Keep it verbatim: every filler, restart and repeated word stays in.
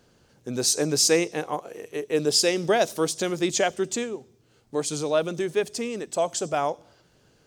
In the, in the, same, in the same breath, First Timothy chapter two, verses eleven through fifteen, it talks about